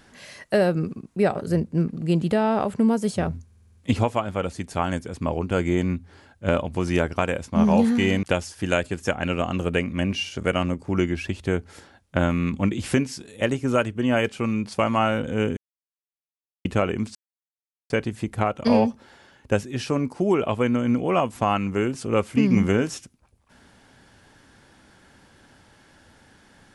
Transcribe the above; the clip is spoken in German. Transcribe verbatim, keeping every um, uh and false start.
ähm, ja, sind, gehen die da auf Nummer sicher. Ich hoffe einfach, dass die Zahlen jetzt erstmal runtergehen, äh, obwohl sie ja gerade erstmal ja. raufgehen, dass vielleicht jetzt der ein oder andere denkt, Mensch, wäre doch eine coole Geschichte. Ähm, und ich finde es, ehrlich gesagt, ich bin ja jetzt schon zweimal äh, digitale Impfzertifikat mhm. auch. Das ist schon cool, auch wenn du in den Urlaub fahren willst oder fliegen mhm. willst.